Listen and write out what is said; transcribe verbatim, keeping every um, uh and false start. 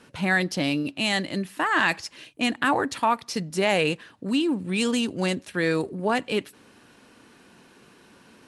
parenting. And in fact, in our talk today, we really went through what it